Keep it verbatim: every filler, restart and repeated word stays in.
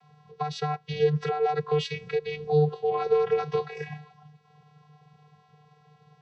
Pasa y entra al arco sin que ningún jugador la toque.